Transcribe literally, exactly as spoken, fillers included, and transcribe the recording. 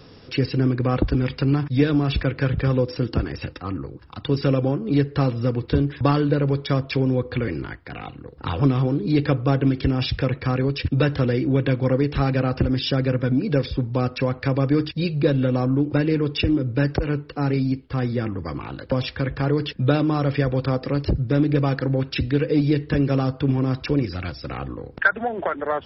የስነ ምግባር ትምህርትና የማሽከርከር ክህሎት ስልጠና ይሰጣሉ። አቶ ሰለሞን የታዘቡትን ባልደረቦቻቸውን ወክለው ይናገራሉ። አሁን አሁን የከባድ መኪና አሽከርካሪዎች በተለይ ወደ ጎረቤት ሀገራት ለመሻገር በሚደርሱባቸው አካባቢዎች ይገለላሉ፣ በሌሎችም በጥርጣሬ ይታያሉ በማለት አሽከርካሪዎች በማረፊያ ቦታ እጥረት፣ በምግብ አቅርቦት ችግር እየተንገላቱ መሆናቸውን ይዘረዝራሉ። ቀድሞ እንኳን ራሱ